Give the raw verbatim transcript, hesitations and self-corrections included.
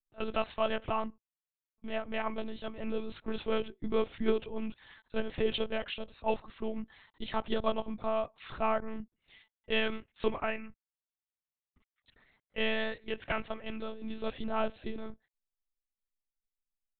Also das war der Plan. Mehr, mehr haben wir nicht. Am Ende ist Griswold überführt und seine Fälscherwerkstatt ist aufgeflogen. Ich habe hier aber noch ein paar Fragen. Ähm, zum einen, äh, jetzt ganz am Ende in dieser Finalszene,